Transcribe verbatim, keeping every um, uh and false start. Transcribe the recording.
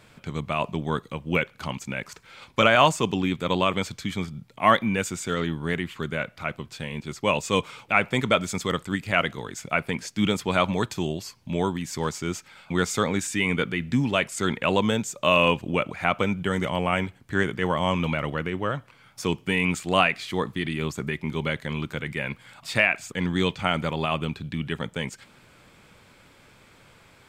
about the work of what comes next. But I also believe that a lot of institutions aren't necessarily ready for that type of change as well. So I think about this in sort of three categories. I think students will have more tools, more resources. We're certainly seeing that they do like certain elements of what happened during the online period that they were on, no matter where they were. So things like short videos that they can go back and look at again, chats in real time that allow them to do different things.